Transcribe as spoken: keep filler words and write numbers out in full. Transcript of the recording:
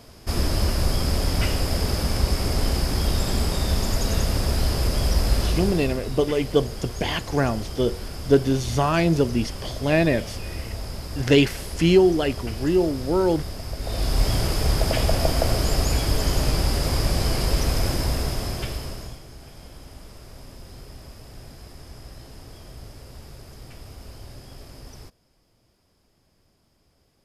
Human animation, but like the the backgrounds, the the designs of these planets, they feel like real world.